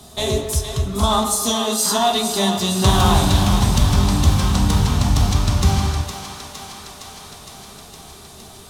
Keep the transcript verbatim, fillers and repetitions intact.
Monsters hiding can't deny.